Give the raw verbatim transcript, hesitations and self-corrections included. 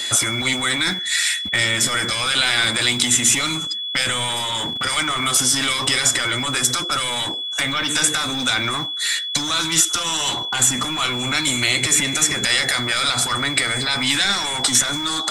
muy buena, eh, sobre todo de la, de la Inquisición. Pero, pero bueno, no sé si luego quieras que hablemos de esto, pero tengo ahorita esta duda, ¿no? ¿Tú has visto así como algún anime que sientas que te haya cambiado la forma en que ves la vida? O quizás no